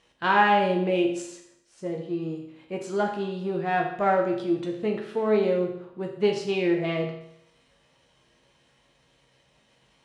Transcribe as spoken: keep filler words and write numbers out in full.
"Aye, mates," said he, "it's lucky you have Barbecue to think for you with this here head."